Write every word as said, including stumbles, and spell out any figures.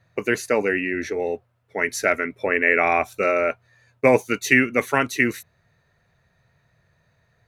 but they're still their usual zero point seven, zero point eight off. The both the two the front two